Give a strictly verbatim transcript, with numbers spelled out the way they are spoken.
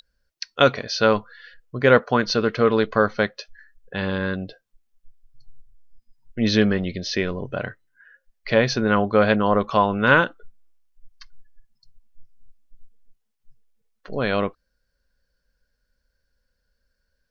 Okay, so we'll get our points so they're totally perfect, and when you zoom in you can see it a little better. Okay, so then I will go ahead and auto column that. Boy, auto